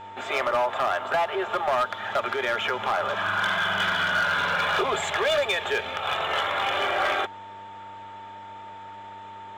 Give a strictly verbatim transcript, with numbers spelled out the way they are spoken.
See him at all times. That is the mark of a good airshow pilot. Ooh, screaming engine!